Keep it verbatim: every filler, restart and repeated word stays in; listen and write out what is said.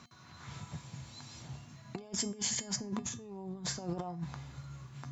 Я тебе сейчас напишу его в инстаграм.